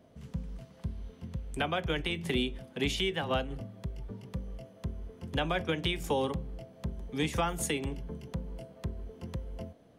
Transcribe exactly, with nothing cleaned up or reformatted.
Number twenty-three, Rishi Dhawan. Number twenty-four, Vishwan Singh.